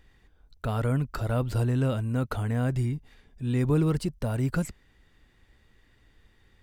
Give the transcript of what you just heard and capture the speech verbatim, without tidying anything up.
कारण खराब झालेलं अन्न खाण्याआधी लेबलवरची तारीखच